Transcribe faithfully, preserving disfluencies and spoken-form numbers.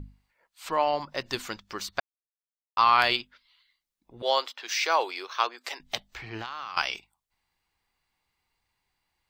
from a different perspective. I want to show you how you can apply